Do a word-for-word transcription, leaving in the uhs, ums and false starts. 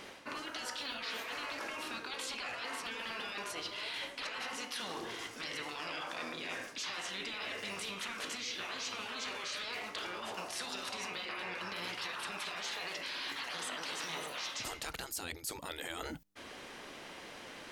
Gutes Kino Schlepperningel für günstige eins neunundneunzig. Greifen Sie zu, wenn Sie wohnen auch bei mir. Ich heiße Lydia, bin siebenundfünfzig, leicht noch nicht, aber schwer gut drauf und suche auf diesem Weg einen Mann, der glatt vom Fleisch fällt. Alles andere ist mir wurscht. Kontaktanzeigen zum Anhören?